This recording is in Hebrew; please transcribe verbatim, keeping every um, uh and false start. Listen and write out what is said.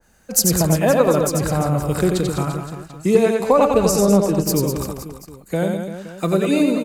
צמיחה מעבר לצמיחה הנוכחית שלך, יהיה כל הפרסונות ירצו אותך, אוקיי? אבל אם